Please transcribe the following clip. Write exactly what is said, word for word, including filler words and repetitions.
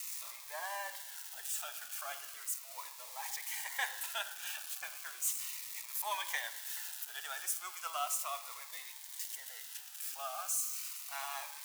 too bad. I just hope and pray that there is more in the latter camp than there is in the former camp. But anyway, this will be the last time that we're meeting together in class. Um,